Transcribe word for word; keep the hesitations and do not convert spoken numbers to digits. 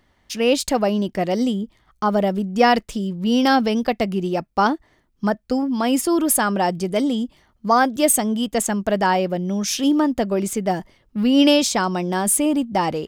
ಶ್ರೇಷ್ಠ ವೈಣಿಕರಲ್ಲಿ ಅವರ ವಿದ್ಯಾರ್ಥಿ ವೀಣಾ ವೆಂಕಟಗಿರಿಯಪ್ಪ ಮತ್ತು ಮೈಸೂರು ಸಾಮ್ರಾಜ್ಯದಲ್ಲಿ ವಾದ್ಯ ಸಂಗೀತ ಸಂಪ್ರದಾಯವನ್ನು ಶ್ರೀಮಂತಗೊಳಿಸಿದ ವೀಣೆ ಶಾಮಣ್ಣ ಸೇರಿದ್ದಾರೆ.